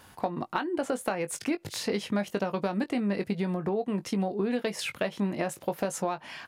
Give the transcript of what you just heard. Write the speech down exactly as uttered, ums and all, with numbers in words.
kommen an, dass es da jetzt gibt. Ich möchte darüber mit dem Epidemiologen Timo Ulrichs sprechen. Er ist Professor